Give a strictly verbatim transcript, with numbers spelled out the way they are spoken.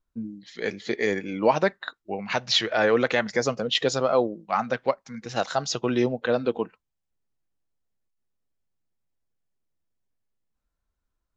الف... الف... لوحدك، ومحدش يبقى يقول لك اعمل كذا ما تعملش كذا بقى، وعندك وقت من تسعة ل خمسة كل يوم والكلام ده كله.